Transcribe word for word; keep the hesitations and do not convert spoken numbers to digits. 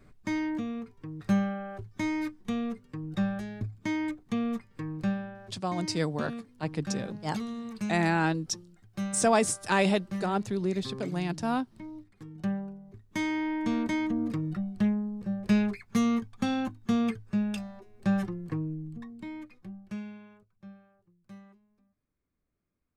Volunteer work I could do. Yep. And so I, I had gone through Leadership Atlanta.